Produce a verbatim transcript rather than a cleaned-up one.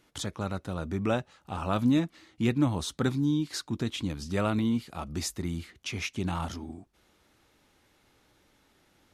překladatele Bible a hlavně jednoho z prvních skutečně vzdělaných a bystrých češtinářů.